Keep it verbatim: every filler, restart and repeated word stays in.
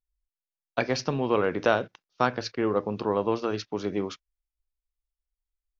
Aquesta modularitat fa que escriure controladors de dispositius